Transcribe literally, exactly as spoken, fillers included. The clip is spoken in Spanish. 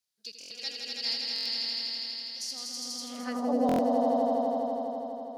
que, que al final son, son